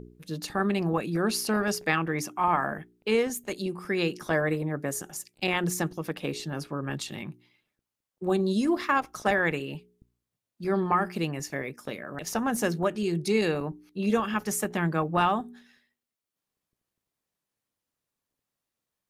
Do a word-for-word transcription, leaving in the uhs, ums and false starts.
determining what your service boundaries are is that you create clarity in your business and simplification, as we're mentioning. When you have clarity, your marketing is very clear. If someone says, what do you do? You don't have to sit there and go, well,